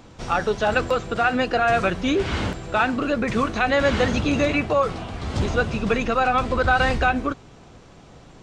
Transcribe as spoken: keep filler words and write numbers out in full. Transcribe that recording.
Auto चालक को अस्पताल में कराया भर्ती। कानपुर के बिठूर थाने में दर्ज की गई रिपोर्ट। इस वक्त की बड़ी खबर हम आपको बता रहे हैं कानपुर